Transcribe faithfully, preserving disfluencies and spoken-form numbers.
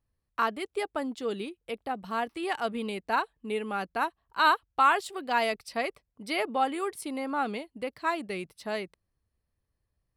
आदित्य पंचोली एकटा भारतीय अभिनेता, निर्माता आ पार्श्व गायक छथि जे बॉलीवुड सिनेमामे देखाइ दैत छथि।